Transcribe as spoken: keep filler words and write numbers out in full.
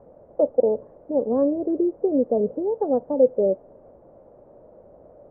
とこう、ね、ワンエルディーケー みたいに部屋が分かれて